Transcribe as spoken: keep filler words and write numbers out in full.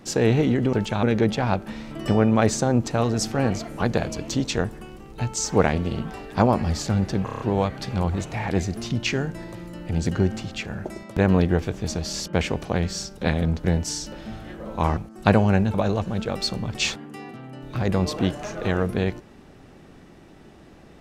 say, hey, you're doing a job, a good job. And when my son tells his friends, my dad's a teacher, that's what I need. I want my son to grow up to know his dad is a teacher, and he's a good teacher. Emily Griffith is a special place, and students are, I don't want to know, I love my job so much. I don't speak Arabic.